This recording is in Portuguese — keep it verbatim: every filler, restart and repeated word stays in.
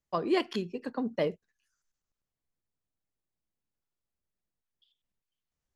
E aqui, o que que acontece?